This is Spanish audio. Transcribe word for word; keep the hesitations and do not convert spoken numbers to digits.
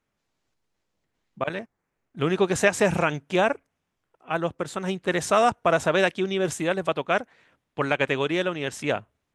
¿vale? Lo único que se hace es rankear a las personas interesadas para saber a qué universidad les va a tocar por la categoría de la universidad.